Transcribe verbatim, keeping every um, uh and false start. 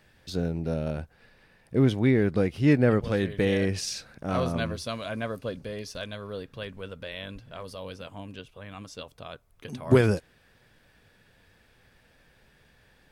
And uh, it was weird. Like, he had never played weird, bass. Yeah. Um, I was never some. I never played bass. I never really played with a band. I was always at home just playing. I'm a self-taught guitarist. With it.